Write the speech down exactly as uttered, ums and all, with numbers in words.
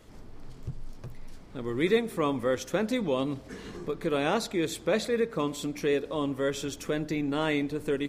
Now we're reading from verse twenty-one, but could I ask you especially to concentrate on verses twenty-nine to thirty-four?